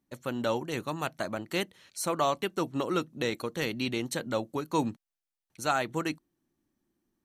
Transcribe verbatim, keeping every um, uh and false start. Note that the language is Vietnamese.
phấn đấu để góp mặt tại bán kết, sau đó tiếp tục nỗ lực để có thể đi đến trận đấu cuối cùng. Giải vô địch